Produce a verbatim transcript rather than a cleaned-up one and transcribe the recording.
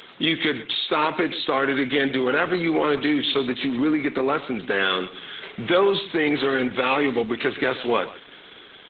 You could stop it, start it again, do whatever you want to do so that you really get the lessons down. Those things are invaluable because guess what?